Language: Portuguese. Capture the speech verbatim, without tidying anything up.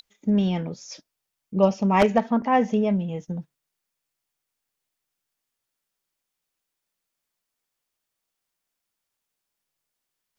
Menos. Gosto mais da fantasia mesmo.